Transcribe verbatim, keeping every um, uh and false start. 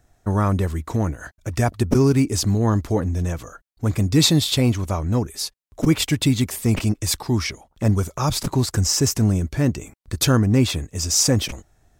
around every corner, adaptability is more important than ever. When conditions change without notice, quick strategic thinking is crucial. And with obstacles consistently impending, determination is essential.